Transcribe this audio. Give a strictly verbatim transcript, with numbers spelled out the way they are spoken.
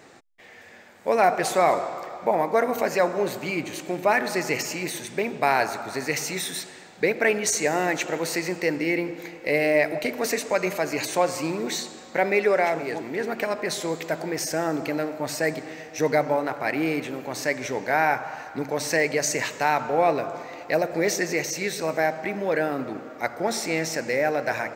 Olá pessoal, bom, agora eu vou fazer alguns vídeos com vários exercícios bem básicos, exercícios bem para iniciantes, para vocês entenderem é, o que, que vocês podem fazer sozinhos para melhorar mesmo. Mesmo aquela pessoa que está começando, que ainda não consegue jogar a bola na parede, não consegue jogar, não consegue acertar a bola, ela com esses exercícios ela vai aprimorando a consciência dela, da raquete,